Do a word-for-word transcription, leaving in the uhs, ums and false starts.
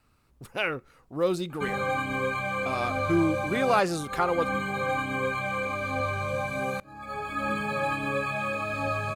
Rosie Greer, uh, who realizes kind of what